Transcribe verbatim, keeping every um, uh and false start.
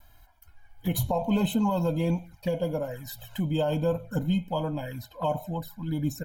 Its population was again categorized to be either repolonized or forcefully resettled.